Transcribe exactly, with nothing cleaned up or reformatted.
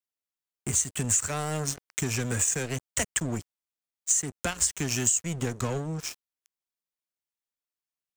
Et c'est une phrase que je me ferai tatouer. C'est parce que je suis de gauche